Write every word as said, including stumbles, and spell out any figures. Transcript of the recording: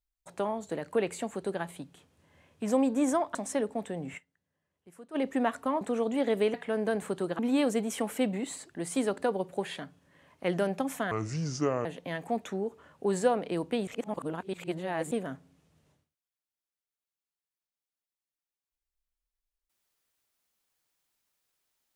l'importance de la collection photographique. Ils ont mis dix ans à censer le contenu. Les photos les plus marquantes sont aujourd'hui révélées à London Photography, publiées aux éditions Phébus le six octobre prochain. Elles donnent enfin un visage et un contour aux hommes et aux pays photographiques.